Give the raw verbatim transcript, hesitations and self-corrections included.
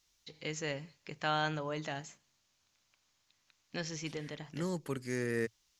ese que estaba dando vueltas. No sé si te enteraste. No, porque